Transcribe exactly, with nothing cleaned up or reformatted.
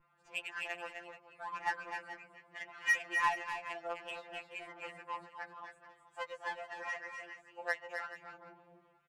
Location is invisible to us, such as under the red or the